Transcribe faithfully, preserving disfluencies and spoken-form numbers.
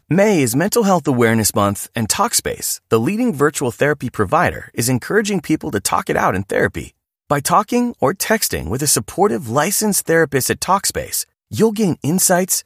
May is Mental Health Awareness Month, and Talkspace, the leading virtual therapy provider, is encouraging people to talk it out in therapy. By talking or texting with a supportive, licensed therapist at Talkspace, you'll gain insights,